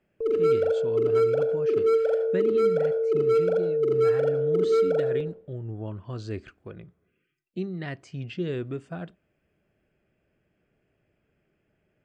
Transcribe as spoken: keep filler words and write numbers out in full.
دیگه سوال همینو باشه، ولی یه نتیجه ملموسی در این عنوان‌ها ذکر کنیم. این نتیجه به فرد